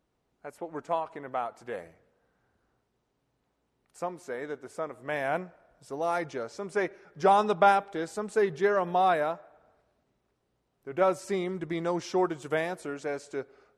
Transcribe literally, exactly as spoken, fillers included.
That's what we're talking about today. Some say that the Son of Man is Elijah. Some say John the Baptist. Some say Jeremiah. There does seem to be no shortage of answers as to